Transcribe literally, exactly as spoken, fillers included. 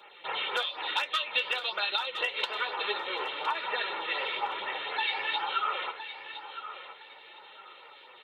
No, I find the devil man. I'm taking the rest of it too. I've done it today.